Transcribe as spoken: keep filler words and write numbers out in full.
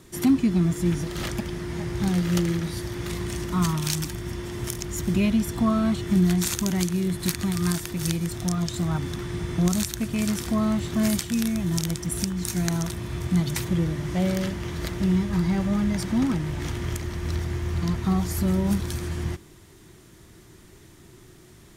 Stem cucumbers, these I used um, spaghetti squash, and that's what I used to plant my spaghetti squash. So I bought a spaghetti squash last year, and I let the seeds dry out, and I just put it in a bag, and I have one that's growing now. I also